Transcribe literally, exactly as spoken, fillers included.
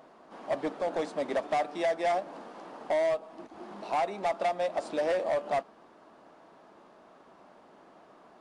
अभियुक्तों को इसमें गिरफ्तार किया गया है और भारी मात्रा में असलहे और